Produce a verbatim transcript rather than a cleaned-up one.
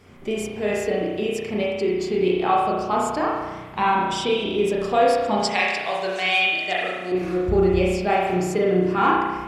This person is connected to the Alpha cluster. Um, she is a close contact of the man that we reported yesterday from Cinnamon Park.